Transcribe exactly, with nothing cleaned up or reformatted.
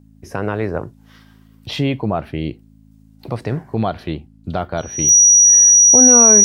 să analizăm. Și cum ar fi? Poftim? Cum ar fi, dacă ar fi? Uneori